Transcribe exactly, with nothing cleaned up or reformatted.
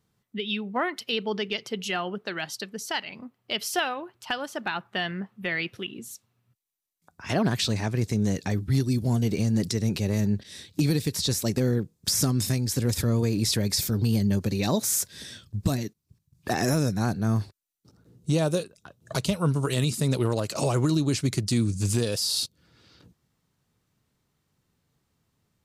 that you weren't able to get to gel with the rest of the setting? If so, tell us about them, very please. I don't actually have anything that I really wanted in that didn't get in, even if it's just like there are some things that are throwaway Easter eggs for me and nobody else. But other than that, no. Yeah, that, I can't remember anything that we were like, oh, I really wish we could do this.